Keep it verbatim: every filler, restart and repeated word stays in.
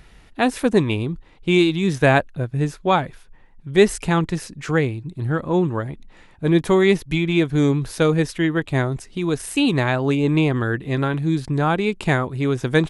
As for the name, he had used that of his wife, Viscountess Drane, in her own right, a notorious beauty of whom, so history recounts, he was senilely enamored, and on whose naughty account he was eventually